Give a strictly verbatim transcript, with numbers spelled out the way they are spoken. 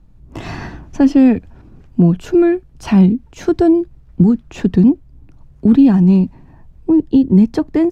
사실 뭐 춤을 잘 추든 못 추든 우리 안에 이 내적 댄스